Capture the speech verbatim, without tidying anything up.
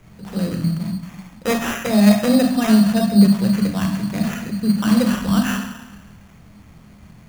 It's uh, in the point perpendicular to the y-axis. If we find the slope,